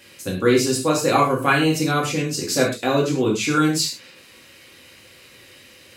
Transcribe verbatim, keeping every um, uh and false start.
Then braces, plus they offer financing options, accept eligible insurance.